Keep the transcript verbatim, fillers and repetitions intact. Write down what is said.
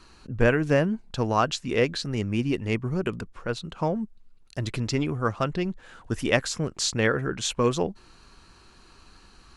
Better, then, to lodge the eggs in the immediate neighborhood of the present home, and to continue her hunting with the excellent snare at her disposal?